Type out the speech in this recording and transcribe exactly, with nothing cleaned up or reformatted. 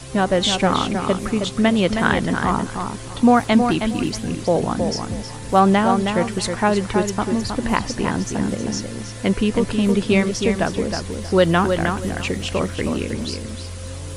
Jabez Strong had preached many a time and oft to more empty pews than full ones, while now the church was crowded to its utmost capacity on Sundays, and people came to hear Mister Douglas, who had not darkened the church door for years.